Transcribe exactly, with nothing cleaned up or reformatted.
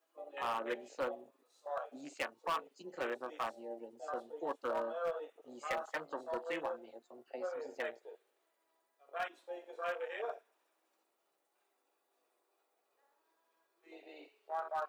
啊人生理想化，尽可能的把你的人生过得你想象中的最完美的状态，是不是这样子？